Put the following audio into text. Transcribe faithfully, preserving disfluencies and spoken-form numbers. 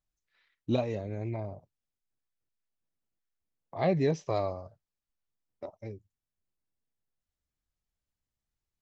لا يعني انا عادي يا اسطى.